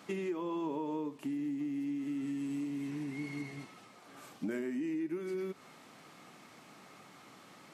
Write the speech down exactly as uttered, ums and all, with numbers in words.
よきネイル